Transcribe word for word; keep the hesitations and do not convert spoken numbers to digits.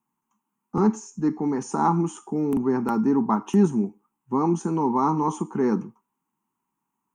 Antes de começarmos com o verdadeiro batismo, vamos renovar nosso credo.